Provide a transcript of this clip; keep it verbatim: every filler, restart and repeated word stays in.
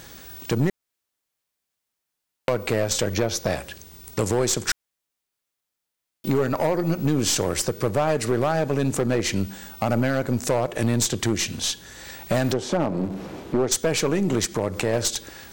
To broadcasts are just that, the voice of truth. You are an alternate news source that provides reliable information on American thought and institutions. And to some, your special English broadcasts